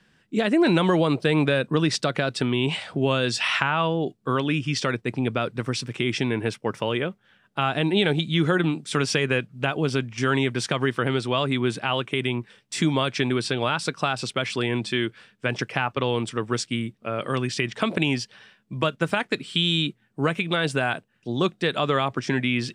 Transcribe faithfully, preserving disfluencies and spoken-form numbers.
Yeah, I think the number one thing that really stuck out to me was how early he started thinking about diversification in his portfolio. Uh, and, you know, he, you heard him sort of say that that was a journey of discovery for him as well. He was allocating too much into a single asset class, especially into venture capital and sort of risky uh, early stage companies. But the fact that he recognized that, looked at other opportunities